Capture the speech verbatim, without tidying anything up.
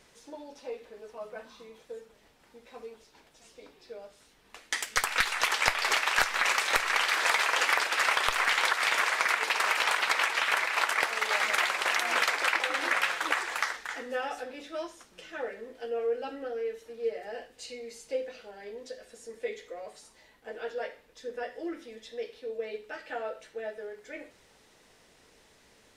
small token of our gratitude for you coming to, to speak to us. And now I'm going to ask Karen and our alumni of the year to stay behind for some photographs, and I'd like to invite all of you to make your way back out where there are drinks.